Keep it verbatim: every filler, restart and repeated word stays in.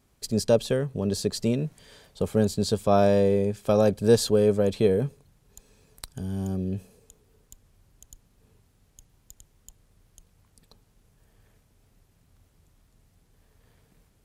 sixteen steps here, one to sixteen. So for instance, if I, if I liked this wave right here, um,